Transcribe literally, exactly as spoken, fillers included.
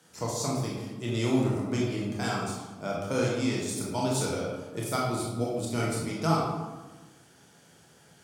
cost something in the order of a million pounds uh, per year to monitor her, if that was what was going to be done.